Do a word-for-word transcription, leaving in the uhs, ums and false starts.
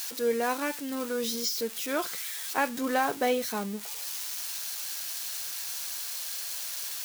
de l'arachnologiste turc Abdullah Bayram.